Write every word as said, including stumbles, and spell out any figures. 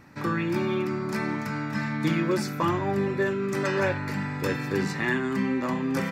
Green, he was found in the wreck with his hand on the